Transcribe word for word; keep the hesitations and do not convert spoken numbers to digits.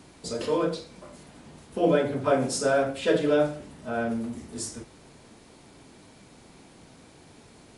as they call it. Four main components there. Scheduler um, is the